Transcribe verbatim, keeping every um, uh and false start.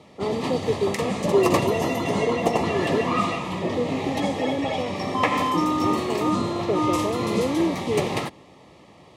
आमच्या कुटुंबात